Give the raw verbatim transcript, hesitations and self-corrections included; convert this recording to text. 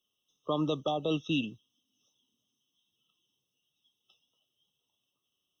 from the battlefield.